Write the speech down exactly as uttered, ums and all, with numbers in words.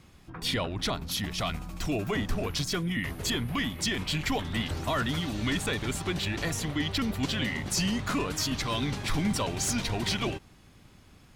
挑战雪山，拓魏拓之疆域，见魏建之壮丽。二零一五梅赛德斯奔驰 S U V 征服之旅即刻启程，重走丝绸之路。